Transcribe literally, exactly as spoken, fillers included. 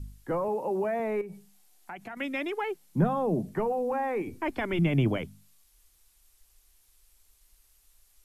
Go away. I come in anyway? No, go away. I come in anyway.